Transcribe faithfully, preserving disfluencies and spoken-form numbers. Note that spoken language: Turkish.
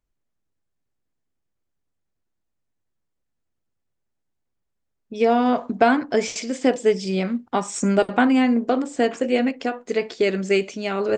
Ya ben aşırı sebzeciyim aslında. Ben yani bana sebzeli yemek yap direkt yerim. Zeytinyağlı ve